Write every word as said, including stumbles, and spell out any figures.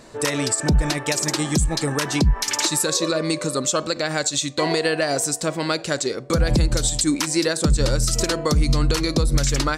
Daily smoking that gas, nigga, you smoking Reggie. She said she like me cause I'm sharp like a hatchet. She throw me that ass, it's tough, I might catch it, but I can't catch it too easy, that's watch it. Assist to the bro, he gon' dunk it, go smash it. My